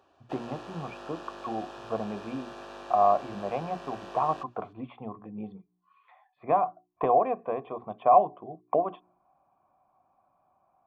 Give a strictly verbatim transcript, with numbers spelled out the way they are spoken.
Денят и нощта като времеви а, измерения се обитават от различни организми. Сега, теорията е, че в началото повечето